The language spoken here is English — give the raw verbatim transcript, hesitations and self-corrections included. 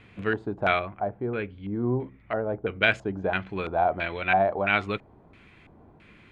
versatile. I feel like you are like the best example of that, man. When I when I was looking